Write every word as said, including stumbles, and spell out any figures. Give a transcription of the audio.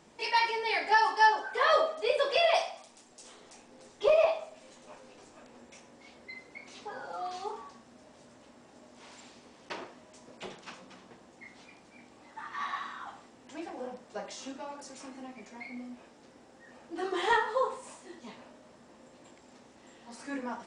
Get back in there. Go, go, go. Diesel, get it. Get it. Oh. Do we have a little, like, shoebox or something I can trap him in? The mouse. Yeah. I'll scoot him out the